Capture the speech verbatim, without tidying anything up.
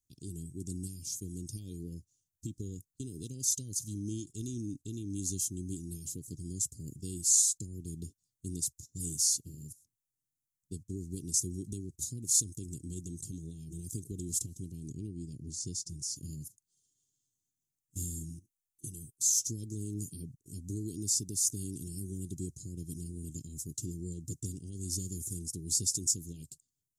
you know, with a Nashville mentality where people, you know, it all starts, if you meet any any musician you meet in Nashville, for the most part, they started in this place of, they bore witness, they were, they were part of something that made them come alive. And I think what he was talking about in the interview, that resistance of, um, you know, struggling, I, I bore witness to this thing, and I wanted to be a part of it, and I wanted to offer it to the world, but then all these other things, the resistance of like,